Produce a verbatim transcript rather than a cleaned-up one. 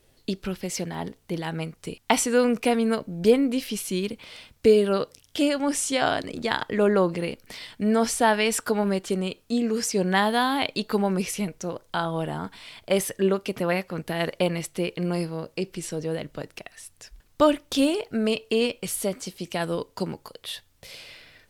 y profesional de la mente. Ha sido un camino bien difícil, pero ¡qué emoción! Ya lo logré. No sabes cómo me tiene ilusionada y cómo me siento ahora. Es lo que te voy a contar en este nuevo episodio del podcast. ¿Por qué me he certificado como coach?